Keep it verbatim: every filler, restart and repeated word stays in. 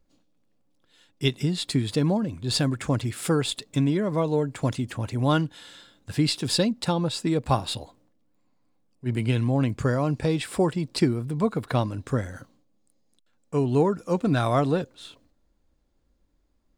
It is Tuesday morning, December twenty-first, in the year of our Lord twenty twenty-one, the feast of Saint Thomas the Apostle. We begin morning prayer on page forty-two of the Book of Common Prayer. O Lord, open thou our lips.